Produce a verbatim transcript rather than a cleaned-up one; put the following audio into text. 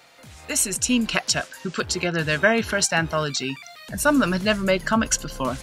This is Team Ketchup, who put together their very first anthology, and some of them had never made comics before.